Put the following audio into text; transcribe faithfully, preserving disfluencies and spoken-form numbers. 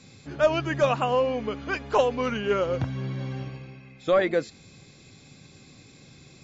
I want to go home. Call Maria. Sorry, guys.